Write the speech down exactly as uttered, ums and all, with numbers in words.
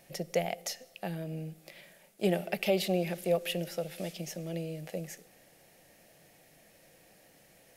to debt. Um, you know, occasionally you have the option of sort of making some money and things.